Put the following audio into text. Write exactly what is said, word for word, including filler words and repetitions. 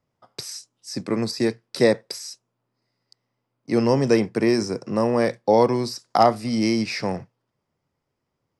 se pronuncia Caps. E o nome da empresa não é Horus Aviation.